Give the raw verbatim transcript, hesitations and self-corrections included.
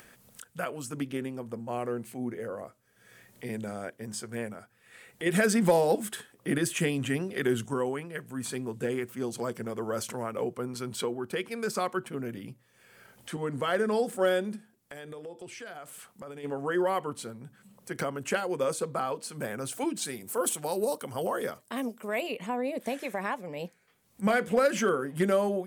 That was the beginning of the modern food era in uh, in Savannah. It has evolved. It is changing. It is growing every single day. It feels like another restaurant opens. And so we're taking this opportunity to invite an old friend and a local chef by the name of Ray Robertson to come and chat with us about Savannah's food scene. First of all, welcome. How are you? I'm great. How are you? Thank you for having me. My pleasure. You know,